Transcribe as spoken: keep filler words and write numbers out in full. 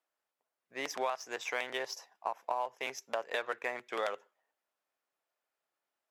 This was the strangest of all things that ever came to earth.